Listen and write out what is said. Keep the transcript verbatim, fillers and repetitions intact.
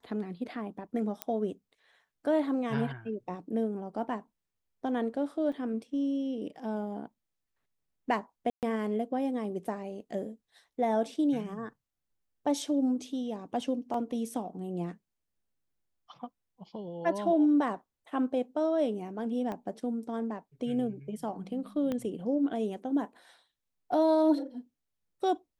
ทำงานที่ไทยแป๊บหนึ่งเพราะโควิด ก็เลยทำงานอ่ที่ไทยอยู่าแป๊บหนึ่งแล้วก็แบบตอนนั้นก็คือทำที่เอ่อแบบเป็นงานเรียกว่ายังไงวิจัยเออแล้วที่อืเนี้ยมประชุมทีอะประชุมตอนตีสองอย่างเงี้ยโอ้โหประชุมแบบทำเปเปอร์อย่างเงี้ยบางทีแบบประชุมตอนแบบตีอืหนึ่งตีสองเที่ยงคืนมสี่ทุ่มอะไรอย่างเงี้ยต้องแบบเออคือ